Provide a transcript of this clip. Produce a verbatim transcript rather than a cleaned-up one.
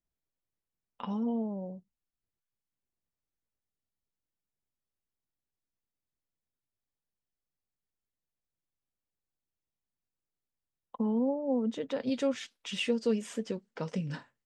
哦，哦，这这一周是只需要做一次就搞定了。